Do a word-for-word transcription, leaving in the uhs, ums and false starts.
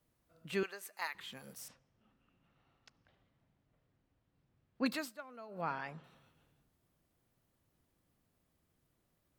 Judah's actions. We just don't know why.